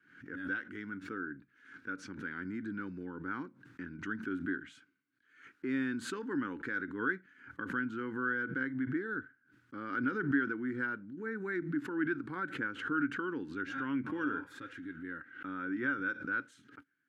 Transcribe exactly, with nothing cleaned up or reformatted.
If yeah. that came in third, that's something I need to know more about and drink those beers. In silver medal category, our friends over at Bagby Beer, uh, another beer that we had way, way before we did the podcast, Herd of Turtles, their yeah. strong porter. Oh, such a good beer. Uh, yeah, that that's